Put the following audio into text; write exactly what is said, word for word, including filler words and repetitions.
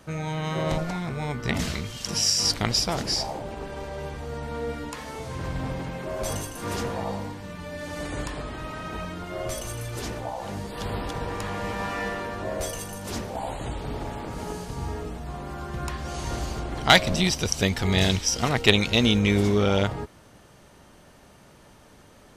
Well, well, dang, this kind of sucks. I could use the think command because I'm not getting any new uh,